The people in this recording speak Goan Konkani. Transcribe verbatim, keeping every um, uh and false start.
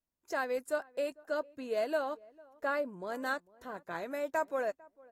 च्यावेचो एक कप पियेलो काय मनाक थाकाय मेळटा पळय.